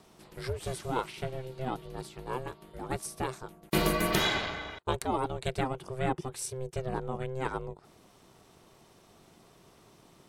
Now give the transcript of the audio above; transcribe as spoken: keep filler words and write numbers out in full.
Joue ce soir, chaîne leader du national, le Red Star. Un corps a donc été retrouvé à proximité de la Morinière à Mou.